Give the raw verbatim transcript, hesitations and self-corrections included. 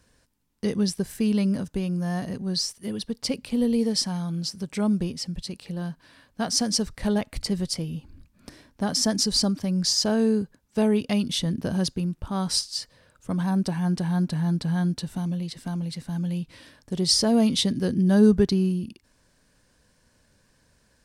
It was the feeling of being there. It was it was particularly the sounds, the drum beats in particular, that sense of collectivity, that sense of something so very ancient that has been passed from hand to hand to hand to hand to hand to family to family to family, that is so ancient that nobody